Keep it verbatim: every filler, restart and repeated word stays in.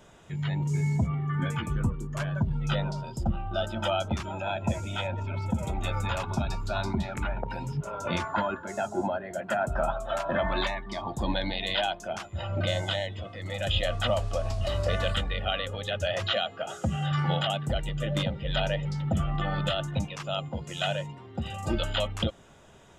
Senses, cancers, लाजवाब you do not have the answers. तुम जैसे अफगानिस्तान में अमेरिकन्स एक कॉल पे डाकू मारेगा डाका. रब लैंप क्या हुक्म है मेरे आका. गैंगलैंड होते मेरा शहर प्रॉपर. इधर दिन दिहाड़े हो जाता है चाका. वो हाथ काटे फिर भी हम खिला रहे. दो उदास दिन के सांप को खिला रहे. Who the fuck